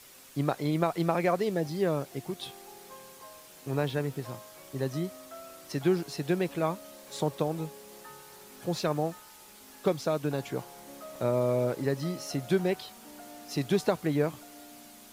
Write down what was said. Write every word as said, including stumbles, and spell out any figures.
Il m'a il m'a il m'a regardé, il m'a dit euh, écoute, on n'a jamais fait ça. Il a dit ces deux ces deux mecs là s'entendent foncièrement comme ça de nature. Euh, il a dit ces deux mecs, ces deux star players